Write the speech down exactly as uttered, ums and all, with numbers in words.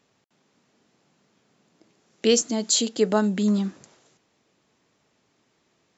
песня чики бамбини